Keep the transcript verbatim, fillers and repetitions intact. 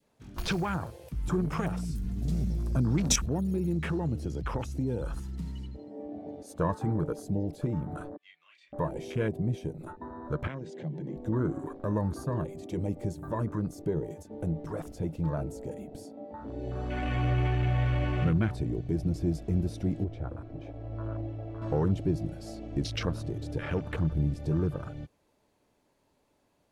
To wow, to impress, and reach one million kilometers across the Earth. Starting with a small team, by a shared mission, the Palace Company grew alongside Jamaica's vibrant spirit and breathtaking landscapes. No matter your business's industry or challenge, Orange Business is trusted to help companies deliver